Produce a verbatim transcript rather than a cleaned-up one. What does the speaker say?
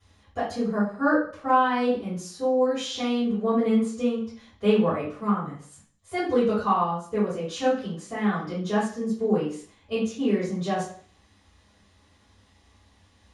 But to her hurt pride and sore, shamed woman instinct they were a promise, simply because there was a choking sound in Justin's voice and tears in Justin's